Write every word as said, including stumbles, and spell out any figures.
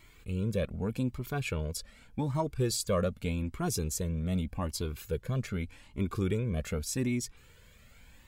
aimed at working professionals will help his startup gain presence in many parts of the country, including metro cities.